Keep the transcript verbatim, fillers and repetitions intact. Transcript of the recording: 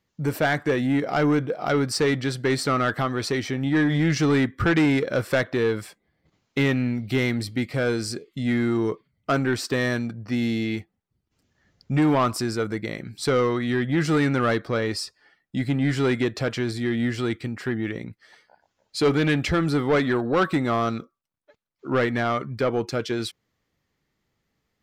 the fact that you, I would, I would say just based on our conversation, you're usually pretty effective in games because you understand the nuances of the game. So you're usually in the right place. You can usually get touches. You're usually contributing. So then in terms of what you're working on right now, double touches,